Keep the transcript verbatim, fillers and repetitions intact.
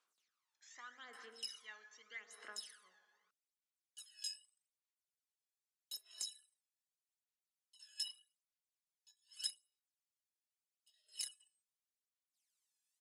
Сама делись, я у тебя спрошу.